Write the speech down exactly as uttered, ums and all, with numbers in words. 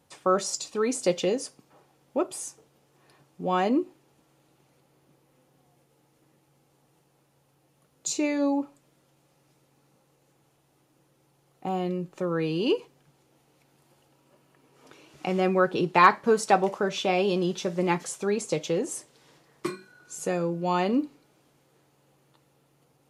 first three stitches, whoops, one, two, and three, and then work a back post double crochet in each of the next three stitches. So one,